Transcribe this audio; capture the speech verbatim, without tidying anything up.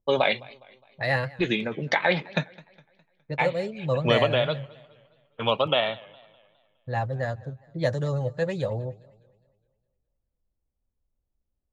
Tôi vậy. Vậy à? Cái gì nó cũng cãi. Cái tôi Cãi. ý mười vấn Mười đề vấn đề rồi. nó mười một vấn đề. Là bây giờ tôi, bây giờ tôi đưa một cái ví dụ